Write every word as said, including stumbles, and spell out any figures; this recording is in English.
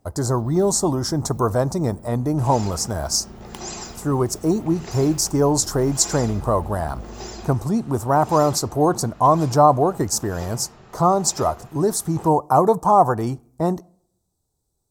is a real solution to preventing and ending homelessness. Through its eight-week paid skills trades training program, complete with wraparound supports and on-the-job work experience, Construct lifts people out of poverty and